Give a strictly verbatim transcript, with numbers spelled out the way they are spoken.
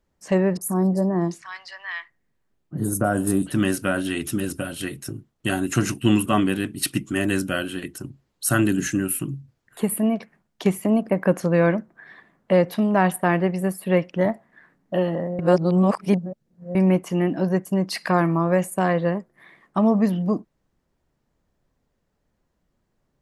Sebebi sence ne? Ezberci eğitim, ezberci eğitim, ezberci eğitim. Yani çocukluğumuzdan beri hiç bitmeyen ezberci eğitim. Sen ne düşünüyorsun? Kesinlikle, kesinlikle katılıyorum. E, tüm derslerde bize sürekli e, böyle not gibi bir metinin özetini çıkarma vesaire. Ama biz bu